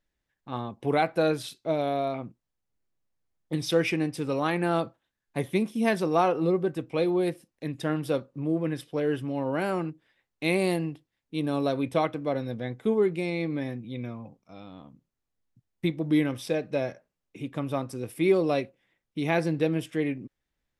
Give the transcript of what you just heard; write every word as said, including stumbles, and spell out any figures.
Uh, Purata's uh, insertion into the lineup. I think he has a lot, a little bit to play with in terms of moving his players more around. And, you know, like we talked about in the Vancouver game and, you know, um, people being upset that he comes onto the field, like he hasn't demonstrated